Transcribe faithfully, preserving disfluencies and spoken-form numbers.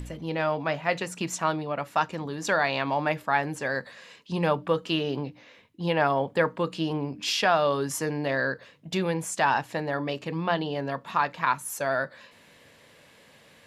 And, you know, my head just keeps telling me what a fucking loser I am. All my friends are, you know, booking, you know, they're booking shows and they're doing stuff and they're making money and their podcasts are